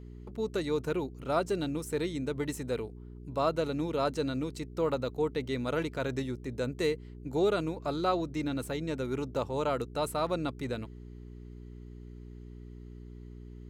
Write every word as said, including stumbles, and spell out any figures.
ರಜಪೂತ ಯೋಧರು ರಾಜನನ್ನು ಸೆರೆಯಿಂದ ಬಿಡಿಸಿದರು. ಬಾದಲನು ರಾಜನನ್ನು ಚಿತ್ತೋಡದ ಕೋಟೆಗೆ ಮರಳಿ ಕರೆದೊಯ್ಯುತ್ತಿದ್ದಂತೆ ಗೋರನು ಅಲ್ಲಾವುದ್ದೀನನ ಸೈನ್ಯದ ವಿರುದ್ಧ ಹೋರಾಡುತ್ತಾ ಸಾವನ್ನಪ್ಪಿದನು.